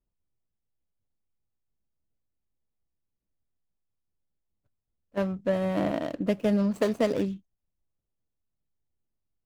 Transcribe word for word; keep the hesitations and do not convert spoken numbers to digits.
طب آه، ده كان مسلسل ايه؟